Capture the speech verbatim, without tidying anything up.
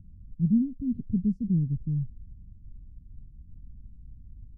I do not think it could disagree with you.